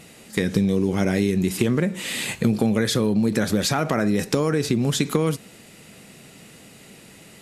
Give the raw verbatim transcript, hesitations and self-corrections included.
que ha tenido lugar ahí en diciembre, un congreso muy transversal para directores y músicos.